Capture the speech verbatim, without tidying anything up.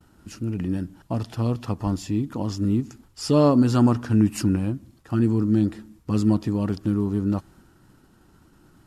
լինեն արդար, թափանցիկ, ազնիվ։ Սա մեզ համար քննություն է, քանի որ մենք բազմաթիվ առիթներով եւ նախ